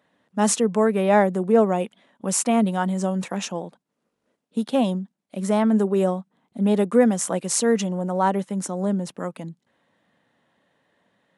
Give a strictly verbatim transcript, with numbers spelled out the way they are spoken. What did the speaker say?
Master Bourgaillard, the wheelwright, was standing on his own threshold. He came, examined the wheel, and made a grimace like a surgeon when the latter thinks a limb is broken.